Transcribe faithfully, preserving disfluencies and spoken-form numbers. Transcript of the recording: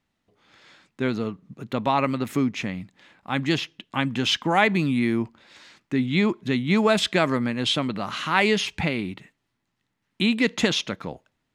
They're the, at the bottom of the food chain. I'm just, I'm describing you, the, U, the U S government is some of the highest paid, egotistical,